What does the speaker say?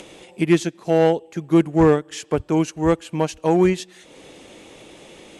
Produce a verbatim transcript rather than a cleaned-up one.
it is a call to good works, but those works must always